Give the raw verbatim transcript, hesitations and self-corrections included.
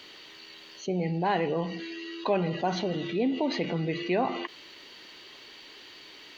Sin embargo, con el paso del tiempo se convirtió